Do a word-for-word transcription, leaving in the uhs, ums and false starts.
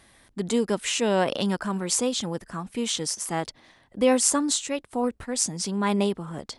The Duke of Shi, in a conversation with Confucius, said, "There are some straightforward persons in my neighborhood.